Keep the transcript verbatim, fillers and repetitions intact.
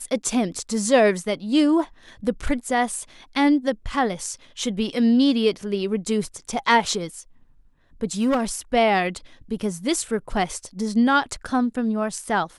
attempt deserves that you, the princess, and the palace should be immediately reduced to ashes. But you are spared because this request does not come from yourself,